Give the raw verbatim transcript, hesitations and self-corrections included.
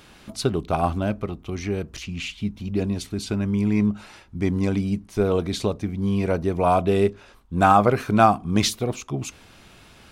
se dotáhne, protože příští týden, jestli se nemýlím, by měl jít legislativní radě vlády návrh na mistrovskou